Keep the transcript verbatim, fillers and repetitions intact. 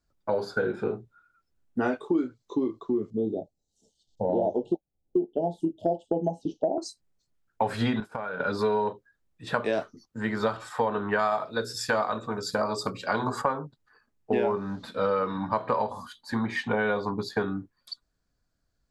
aushelfe. Na, cool, cool, cool, mega. Oh. Ja, okay. Da hast du Tragsport, machst du Spaß? Auf jeden Fall. Also ich habe, ja. wie gesagt, vor einem Jahr, letztes Jahr, Anfang des Jahres habe ich angefangen ja. und ähm, habe da auch ziemlich schnell da so ein bisschen